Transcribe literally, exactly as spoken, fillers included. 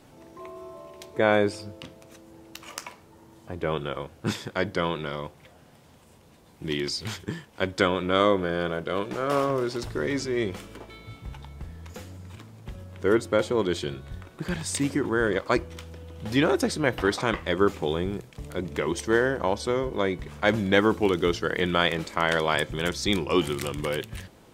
Guys, I don't know. I don't know. These. I don't know, man. I don't know. This is crazy. Third special edition. We got a secret rare. Like, do you know that's actually my first time ever pulling a ghost rare also? Like, I've never pulled a ghost rare in my entire life. I mean, I've seen loads of them, but